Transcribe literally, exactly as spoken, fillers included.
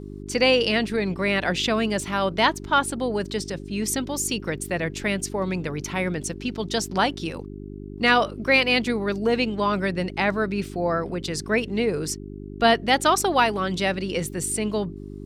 Today, Andrew and Grant are showing us how that's possible with just a few simple secrets that are transforming the retirements of people just like you. Now, Grant and Andrew were living longer than ever before, which is great news, but that's also why longevity is the single